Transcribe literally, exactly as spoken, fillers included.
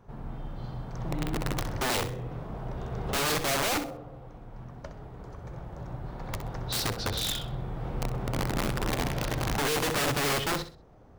success.